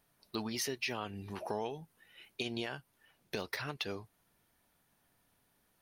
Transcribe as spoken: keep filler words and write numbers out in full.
Luisa John Grohl, Enya, Bel Canto.